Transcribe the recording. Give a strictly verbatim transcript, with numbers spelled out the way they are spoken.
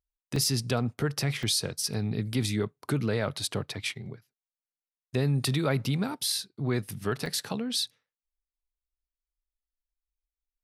This is done per texture sets, and it gives you a good layout to start texturing with. Then to do I D maps with vertex colors,